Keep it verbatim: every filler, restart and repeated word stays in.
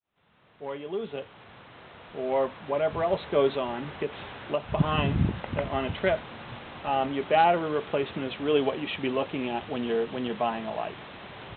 or you lose it, or whatever else goes on, gets left behind on a trip, um, your battery replacement is really what you should be looking at when you're when you're buying a light.